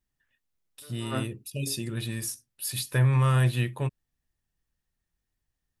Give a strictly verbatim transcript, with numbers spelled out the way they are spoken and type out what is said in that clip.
Ah, que são as siglas de Sistema de Con-